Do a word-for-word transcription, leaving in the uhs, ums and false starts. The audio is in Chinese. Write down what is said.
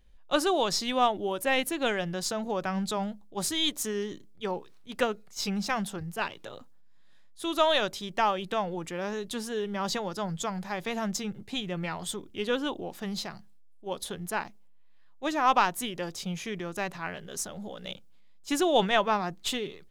而是我希望我在这个人的生活当中，我是一直有一个形象存在的。书中有提到一段，我觉得就是描写我这种状态非常精辟的描述，也就是我分享我存在，我想要把自己的情绪留在他人的生活内。其实我没有办法去